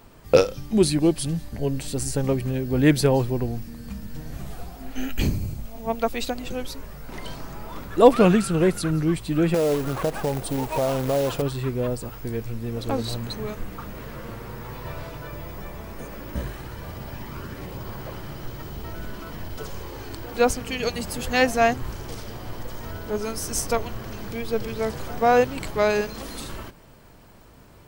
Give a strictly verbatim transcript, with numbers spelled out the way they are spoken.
äh, muss ich rülpsen. Und das ist dann, glaube ich, eine Überlebensherausforderung. Warum darf ich da nicht rülpsen? Lauf nach links und rechts, um durch die Löcher in der Plattform zu fahren. War ja scheußliche Gas. Ach, wir werden schon sehen, was wir machen müssen. Cool. Du darfst natürlich auch nicht zu schnell sein. Weil sonst ist da unten ein böser, böser Qualm, Qualm.